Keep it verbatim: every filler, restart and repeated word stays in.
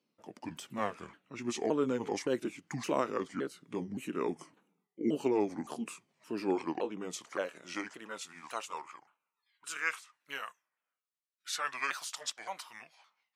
op kunt maken. Als je met z'n allen in Nederland afspreekt dat je toeslagen uitkeert, dan moet je er ook ongelooflijk goed voor zorgen dat al die mensen het krijgen. En zeker die mensen die het hardst nodig hebben. Het is recht. Ja. Zijn de regels transparant genoeg?